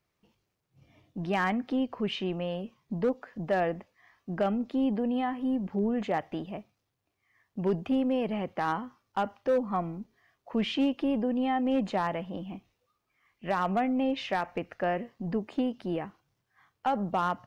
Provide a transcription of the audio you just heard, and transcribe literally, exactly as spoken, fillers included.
ज्ञान की खुशी में दुख दर्द गम की दुनिया ही भूल जाती है। बुद्धि में रहता अब तो हम खुशी की दुनिया में जा रहे हैं। रावण ने श्रापित कर दुखी किया, अब बाप